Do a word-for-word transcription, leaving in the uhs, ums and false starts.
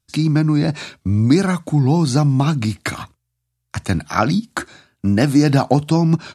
jmenuje Miraculosa Magica. A ten Alík nevěda o tom